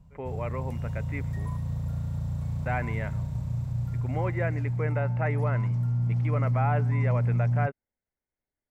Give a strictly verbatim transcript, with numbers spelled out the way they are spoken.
wa Roho Mtakatifu ndani yao. Siku moja nilikwenda Taiwan nikiwa na baadhi ya watendakazi